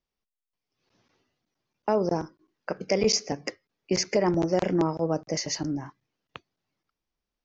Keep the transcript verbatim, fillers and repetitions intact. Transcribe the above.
Hau da, kapitalistak, hizkera modernoago batez esanda.